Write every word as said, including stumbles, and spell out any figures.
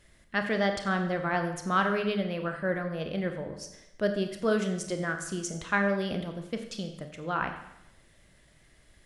After that time, their violence moderated and they were heard only at intervals, but the explosions did not cease entirely until the fifteenth of July.